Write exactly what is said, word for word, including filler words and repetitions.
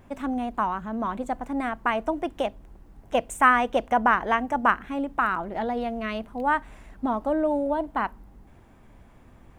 จะทำไงต่อคะหมอที่จะพัฒนาไปต้องไปเก็บเก็บทรายเก็บกระบะล้างกระบะให้หรือเปล่าหรืออะไรยังไงเพราะว่าหมอก็รู้ว่าแบบ